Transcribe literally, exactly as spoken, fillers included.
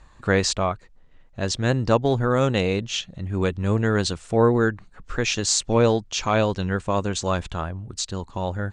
Greystock, as men double her own age, and who had known her as a forward, capricious, spoiled child in her father's lifetime, would still call her.